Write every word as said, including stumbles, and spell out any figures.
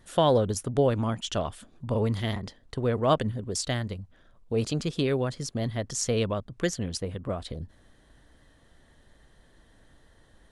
followed as the boy marched off, bow in hand, to where Robin Hood was standing, waiting to hear what his men had to say about the prisoners they had brought in.